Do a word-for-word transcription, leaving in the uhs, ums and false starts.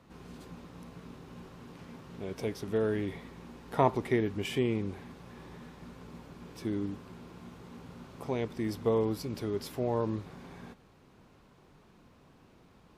And it takes a very complicated machine to clamp these bows into its form.